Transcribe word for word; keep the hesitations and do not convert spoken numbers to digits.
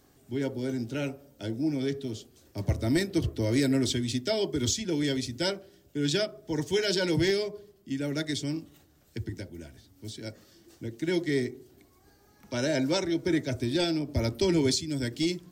Voy a poder entrar a alguno de estos apartamentos, todavía no los he visitado, pero sí los voy a visitar, pero ya por fuera ya los veo y la verdad que son espectaculares. O sea, creo que para el barrio Pérez Castellano, para todos los vecinos de aquí,